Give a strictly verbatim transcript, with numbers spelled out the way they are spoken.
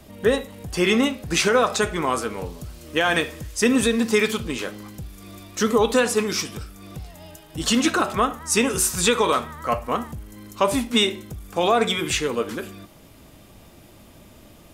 Ve terini dışarı atacak bir malzeme olmalı. Yani senin üzerinde teri tutmayacak mı? Çünkü o ter seni üşütür. İkinci katman seni ısıtacak olan katman. Hafif bir polar gibi bir şey olabilir.